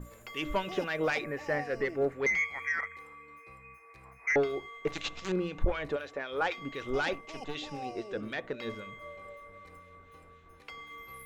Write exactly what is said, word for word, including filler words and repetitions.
They function like light in the sense that they're both waves. So it's extremely important to understand light, because light traditionally is the mechanism